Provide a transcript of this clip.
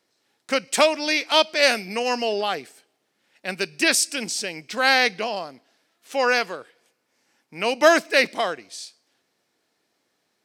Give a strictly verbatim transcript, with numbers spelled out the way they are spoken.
could totally upend normal life. And the distancing dragged on forever. No birthday parties.